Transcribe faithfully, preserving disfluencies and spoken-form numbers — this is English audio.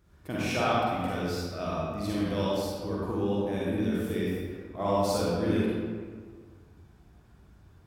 kind of shocked because uh, these young adults who are cool and into their faith are all of a sudden really